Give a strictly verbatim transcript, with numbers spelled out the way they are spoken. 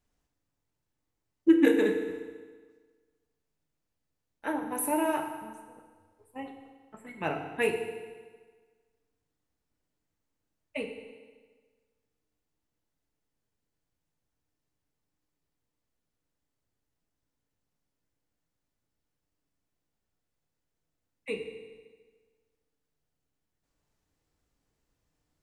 あ、マサラ、マサ、マサイ、マサイマラ。はい。はい。はい。